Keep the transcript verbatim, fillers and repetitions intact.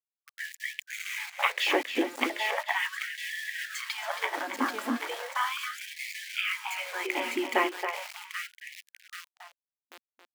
Extraction. Like a deep dive.